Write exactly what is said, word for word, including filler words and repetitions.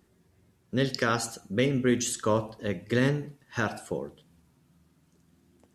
Nel cast Bainbridge Scott e Glenn Hertford.